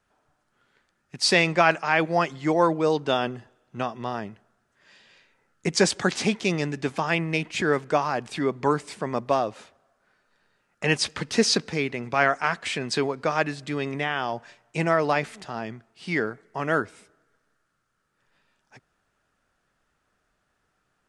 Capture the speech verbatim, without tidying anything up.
It's saying, God, I want your will done, not mine. It's us partaking in the divine nature of God through a birth from above. And it's participating by our actions in what God is doing now in our lifetime here on earth.